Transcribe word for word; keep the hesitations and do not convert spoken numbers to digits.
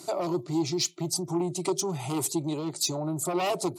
europäische Spitzenpolitiker zu heftigen Reaktionen verleitet.